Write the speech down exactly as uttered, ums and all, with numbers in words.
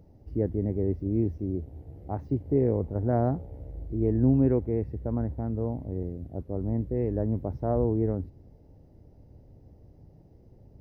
ya tiene que decidir si asiste o traslada, y el número que se está manejando eh, actualmente. El año pasado hubieron